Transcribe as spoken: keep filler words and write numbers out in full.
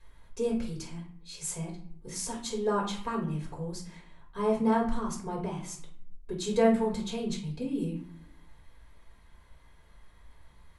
"Dear Peter," she said, "with such a large family, of course, I have now passed my best, but you don't want to change me, do you?"